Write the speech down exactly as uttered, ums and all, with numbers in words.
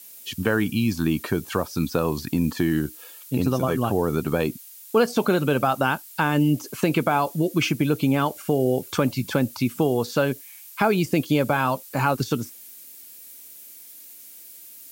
very easily could thrust themselves into, into, into the, the core of the debate. Well, let's talk a little bit about that and think about what we should be looking out for twenty twenty-four. So how are you thinking about how the sort of